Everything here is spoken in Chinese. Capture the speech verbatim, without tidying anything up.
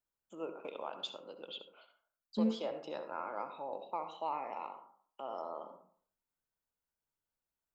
字可以完成的，就是做甜点啊，然后画画呀，呃，